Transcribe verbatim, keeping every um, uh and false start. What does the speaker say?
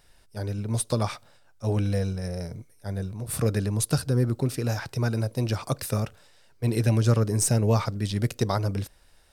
يعني المصطلح أو يعني المفرد اللي مستخدمة بيكون في لها احتمال أنها تنجح أكثر من إذا مجرد إنسان واحد بيجي بيكتب عنها بالف...